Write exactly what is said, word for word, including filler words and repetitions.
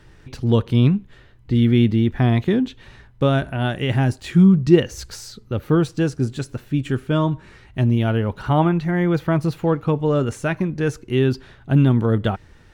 looking D V D package, but uh, it has two discs. The first disc is just the feature film and the audio commentary with Francis Ford Coppola. The second disc is a number of documents.